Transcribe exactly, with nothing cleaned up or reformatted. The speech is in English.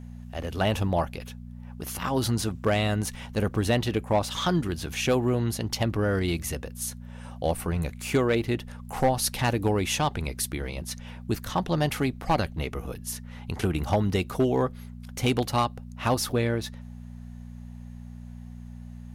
at Atlanta Market, with thousands of brands that are presented across hundreds of showrooms and temporary exhibits, offering a curated, cross-category shopping experience with complementary product neighborhoods, including home decor, tabletop, housewares,